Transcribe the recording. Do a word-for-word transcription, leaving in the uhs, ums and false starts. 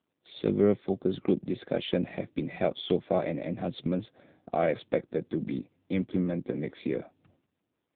Several focus group discussions have been held so far and enhancements are expected to be implemented next year.